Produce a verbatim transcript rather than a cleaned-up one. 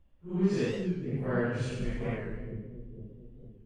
Who is it? Inquired Mister McGregor.